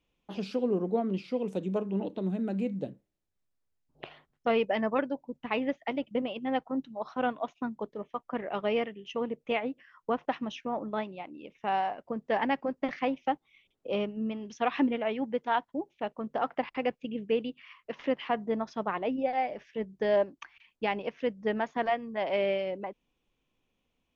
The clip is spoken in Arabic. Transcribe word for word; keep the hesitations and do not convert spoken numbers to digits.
راح الشغل والرجوع من الشغل، فدي برضو نقطة مهمة جدا. طيب انا برضو كنت عايزه اسالك، بما ان انا كنت مؤخرا اصلا كنت بفكر اغير الشغل بتاعي وافتح مشروع اونلاين يعني، فكنت انا كنت خايفه آه، من بصراحه من العيوب بتاعته. فكنت اكتر حاجه بتيجي في بالي، افرض حد نصب عليا، افرض آه، يعني افرض مثلا آه،